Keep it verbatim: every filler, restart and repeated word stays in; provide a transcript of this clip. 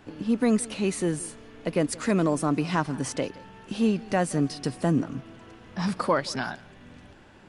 He brings cases against criminals on behalf of the state. He doesn't defend them. Of course not.